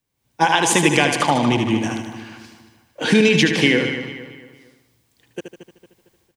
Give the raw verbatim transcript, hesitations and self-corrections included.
I, I just think that God's calling me to do that. Who needs your care?